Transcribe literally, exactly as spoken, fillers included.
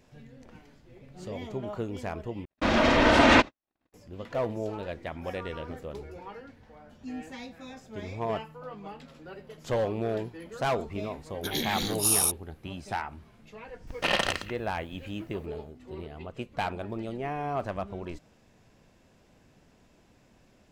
สองทุ่มครึ่งสามทุ่มหรือว่าเก้าโมงเลยก็จำบ่ได้เลยทุกตัวถึงฮอดสองโมงเช้าพี่น้องสองสามโมงยังคุณตีสามจะได้หลาย อี พี เติมเลยตัวนี้มาติดตามกันเบิ่งยาวๆถ้าว่าผู้